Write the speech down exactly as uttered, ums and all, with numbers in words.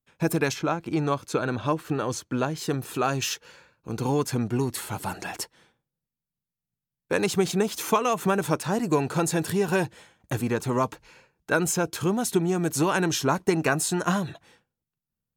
hätte der Schlag ihn noch zu einem Haufen aus bleichem Fleisch und rotem Blut verwandelt. »Wenn ich mich nicht voll auf meine Verteidigung konzentriere«, erwiderte Rob, »dann zertrümmerst du mir mit so einem Schlag den ganzen Arm.«